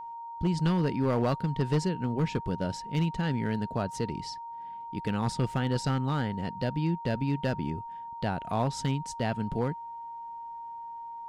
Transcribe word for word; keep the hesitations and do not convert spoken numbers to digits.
Please know that you are welcome to visit and worship with us anytime you're in the Quad Cities. You can also find us online at w w w dot all saints davenport